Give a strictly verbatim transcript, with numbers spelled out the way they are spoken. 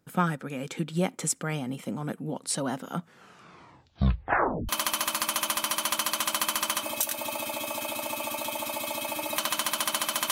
The fire brigade, who'd yet to spray anything on it whatsoever.